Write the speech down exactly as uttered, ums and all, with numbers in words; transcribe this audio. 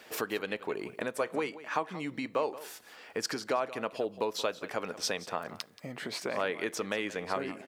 forgive iniquity. And it's like, wait, how can you be both? It's because God can uphold both sides of the covenant at the same time. Interesting. Like, it's amazing how he...